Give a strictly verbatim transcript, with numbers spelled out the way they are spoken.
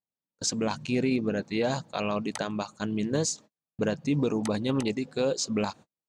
ke sebelah kiri berarti ya. Kalau ditambahkan minus berarti berubahnya menjadi ke sebelah